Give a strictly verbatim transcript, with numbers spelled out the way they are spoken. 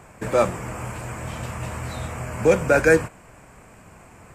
Buat bagai